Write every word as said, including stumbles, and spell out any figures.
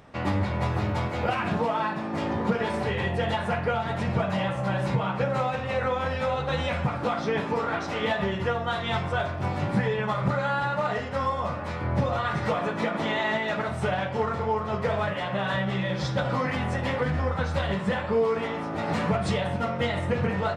А-два, представителя закона, типа местность патрулирую, да их похожие фуражки я видел на немцах в фильмах про войну. Подходят ко мне и братцы курнурну, говорят они, что курить не культурно, что нельзя курить в общественном месте.